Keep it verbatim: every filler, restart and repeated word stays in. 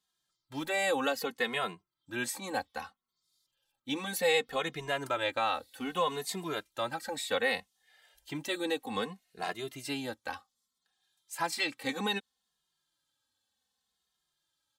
무대에 올랐을 때면 늘 신이 났다. 이문세의 별이 빛나는 밤에가 둘도 없는 친구였던 학창시절에 김태균의 꿈은 라디오 디제이였다. 사실 개그맨을